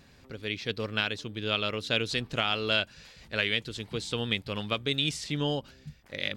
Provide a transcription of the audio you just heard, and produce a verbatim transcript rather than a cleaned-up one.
Preferisce tornare subito dalla Rosario Central e la Juventus in questo momento non va benissimo. Eh,